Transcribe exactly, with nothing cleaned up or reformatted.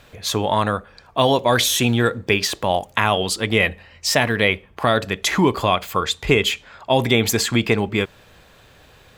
So we'll honor all of our senior baseball owls again Saturday prior to the two o'clock first pitch. All the games this weekend will be